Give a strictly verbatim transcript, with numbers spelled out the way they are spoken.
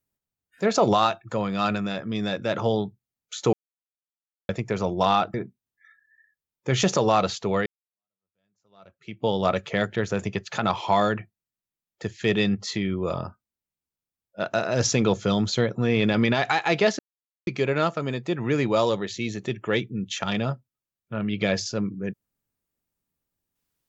There's a lot going on in that. I mean, that, that whole story, I think there's a lot. There's just a lot of story, a lot of people, a lot of characters. I think it's kind of hard to fit into uh, a, a single film, certainly. And I mean, I, I guess it's good enough. I mean, it did really well overseas. It did great in China. Um, you guys, um, it,